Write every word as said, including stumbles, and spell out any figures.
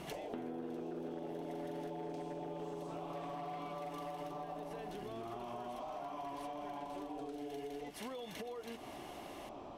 It's real important.